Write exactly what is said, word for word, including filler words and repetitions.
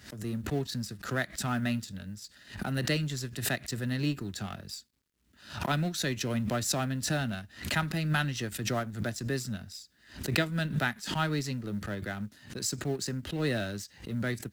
of the importance of correct tyre maintenance and the dangers of defective and illegal tyres. I'm also joined by Simon Turner, Campaign Manager for Driving for Better Business, the government-backed Highways England programme that supports employers in both the